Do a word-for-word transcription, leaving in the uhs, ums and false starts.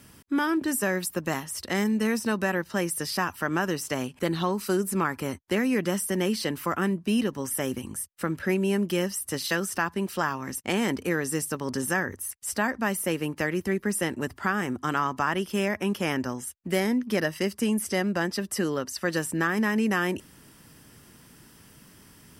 Mom deserves the best, and there's no better place to shop for Mother's Day than Whole Foods Market. They're your destination for unbeatable savings, from premium gifts to show-stopping flowers and irresistible desserts. Start by saving thirty-three percent with Prime on all body care and candles. Then get a fifteen stem bunch of tulips for just nine ninety-nine.